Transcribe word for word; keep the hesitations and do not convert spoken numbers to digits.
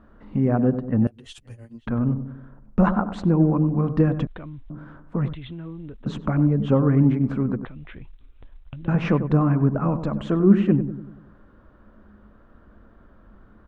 he added in a despairing tone. "Perhaps no one will dare to come, for it is known that the Spaniards are ranging through the country, and I shall die without absolution."